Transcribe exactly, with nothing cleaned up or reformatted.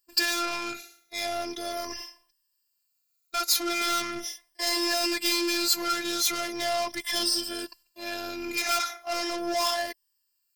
down, and um, that's when um, and yeah, the game is where it is right now because of it, and yeah, I don't know why.